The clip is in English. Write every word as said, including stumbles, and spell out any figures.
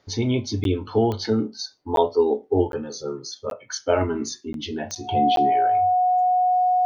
continue to be important model organisms for experiments in genetic engineering.